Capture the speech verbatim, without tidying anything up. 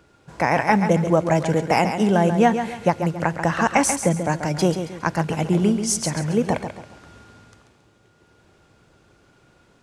K R M dan dua prajurit T N I lainnya, yakni Praka H S dan Praka J, akan diadili secara militer.